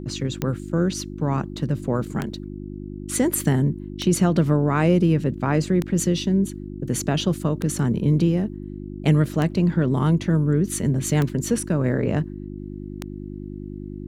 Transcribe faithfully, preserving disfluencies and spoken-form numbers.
protesters were first brought to the forefront. Since then, she's held a variety of advisory positions with a special focus on India, and reflecting her long-term roots in the San Francisco area,